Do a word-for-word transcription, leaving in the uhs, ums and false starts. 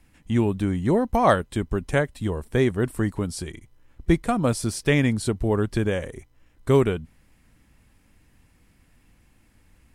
You will do your part to protect your favorite frequency. Become a sustaining supporter today. Go to